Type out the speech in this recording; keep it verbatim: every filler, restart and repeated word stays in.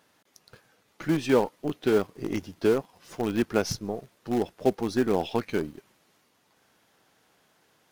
Plusieurs auteurs et éditeurs font le déplacement pour proposer leurs recueils.